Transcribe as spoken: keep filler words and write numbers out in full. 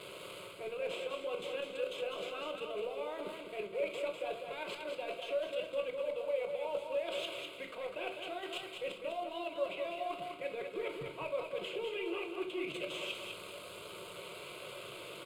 Unless someone sends themselves out to the Lord and wakes up that pastor, that church that's going to go the way of all flesh, because that church is no longer held in the grip of a consuming love for Jesus.